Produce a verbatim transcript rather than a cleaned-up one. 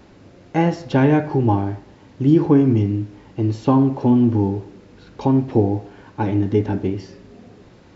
S Jayakumar Lee Huei Min and Song Koon Poh are in the database